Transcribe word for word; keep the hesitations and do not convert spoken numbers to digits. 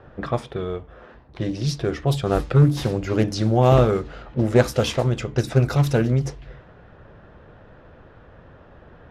Minecraft, heu, qui existe, je pense qu'il y en a peu qui ont duré dix mois, heu, ouverts slash fermés, tu vois? Peut-être Funcraft à la limite?